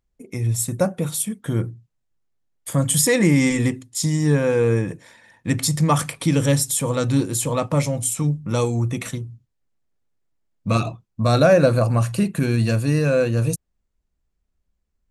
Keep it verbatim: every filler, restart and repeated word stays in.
et elle s'est aperçue que, enfin, tu sais, les, les petits, euh, les petites marques qu'il reste sur la, deux- sur la page en dessous, là où t'écris. Bah, bah là, elle avait remarqué qu'il y avait, euh, il y avait